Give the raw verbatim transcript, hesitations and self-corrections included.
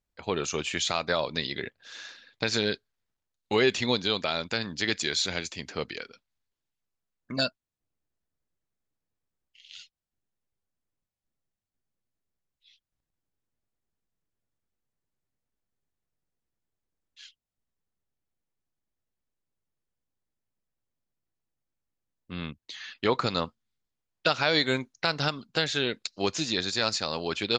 或者说去杀掉那一个人。但是我也听过你这种答案，但是你这个解释还是挺特别的。那嗯，有可能。但还有一个人，但他们，但是我自己也是这样想的。我觉得